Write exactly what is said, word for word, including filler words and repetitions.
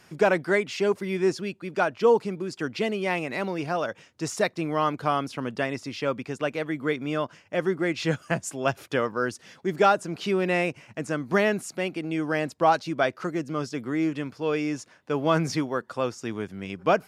We've got a great show for you this week. We've got Joel Kim Booster, Jenny Yang, and Emily Heller dissecting rom-coms from a Dynasty show because like every great meal, every great show has leftovers. We've got some Q and A and some brand spanking new rants brought to you by Crooked's most aggrieved employees, the ones who work closely with me. But